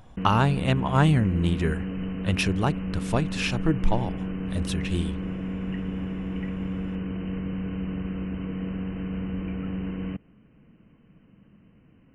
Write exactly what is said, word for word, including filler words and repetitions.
I am Iron Needer, and should like to fight Shepherd Paul, answered he.